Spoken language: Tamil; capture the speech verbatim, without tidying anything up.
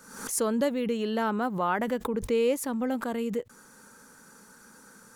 சொந்த வீடு இல்லாம வாடகை கொடுத்தே சம்பளம் கரையுது.